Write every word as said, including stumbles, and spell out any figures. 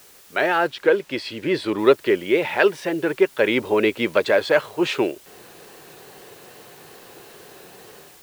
میں آج کل کسی بھی ضرورت کے لیے ہیلتھ سینٹر کے قریب ہونے کی وجہ سے خوش ہوں۔